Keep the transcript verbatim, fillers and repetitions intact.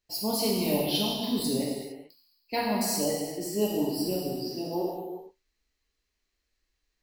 Monseigneur Jean Touzet, quarante-sept zéro zéro zéro